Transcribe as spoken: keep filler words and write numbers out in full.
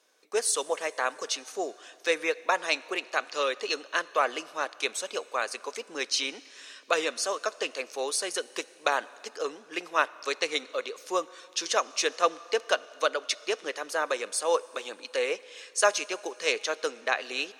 Quyết số một trăm hai mươi tám của Chính phủ về việc ban hành quy định tạm thời thích ứng an toàn, linh hoạt, kiểm soát hiệu quả dịch covid mười chín. Bảo hiểm xã hội các tỉnh, thành phố xây dựng kịch bản thích ứng linh hoạt với tình hình ở địa phương, chú trọng truyền thông, tiếp cận, vận động trực tiếp người tham gia bảo hiểm xã hội, bảo hiểm y tế, giao chỉ tiêu cụ thể cho từng đại lý,